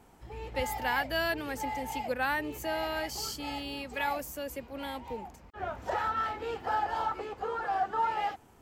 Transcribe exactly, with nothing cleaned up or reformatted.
Pe stradă nu mă simt în siguranță și vreau să se pună punct. Cea mai mică lovitură nu e